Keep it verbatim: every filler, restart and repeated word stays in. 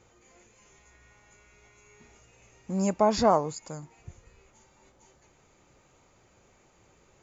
не пожалуйста